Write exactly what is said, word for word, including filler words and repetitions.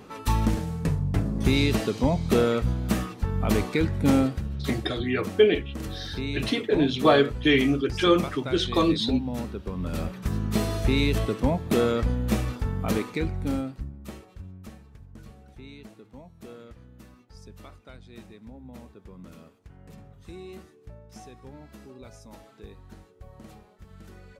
Rire de bon cœur avec quelqu'un. In career finished, Petit and his wife Jane returned to Wisconsin. Rire de bon cœur avec quelqu'un. Rire de bon cœur, c'est partager des moments de bonheur. Rire, c'est bon pour la santé.